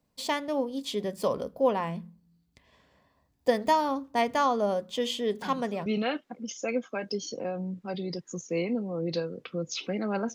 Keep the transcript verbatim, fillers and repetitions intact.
山路一直的走了过来。等到来到了，就是他们两 Wie, ne? Hat mich sehr gefreut, dich ähm, heute wieder zu sehen und mal wieder drüber zu sprechen. Aber lass